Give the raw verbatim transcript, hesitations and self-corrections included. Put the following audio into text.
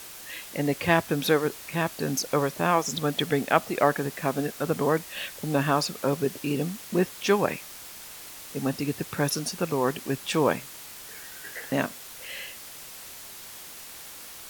And the captains over, captains over thousands went to bring up the ark of the covenant of the Lord from the house of Obed-Edom with joy. They went to get the presence of the Lord with joy. Now,